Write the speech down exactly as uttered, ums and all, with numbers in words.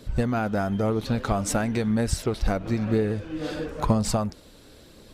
یه معدندار بتونه کانسنگ مس رو تبدیل به کنسانت